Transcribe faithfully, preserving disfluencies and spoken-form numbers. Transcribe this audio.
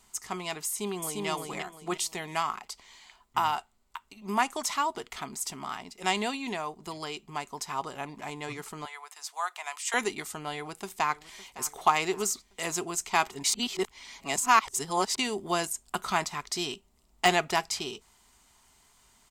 coming out of seemingly, seemingly nowhere, nowhere, which they're not. Uh, Michael Talbot comes to mind. And I know you know the late Michael Talbot. I'm, I know you're familiar with his work, and I'm sure that you're familiar with the fact, as quiet it was as it was kept, and she was a contactee, an abductee.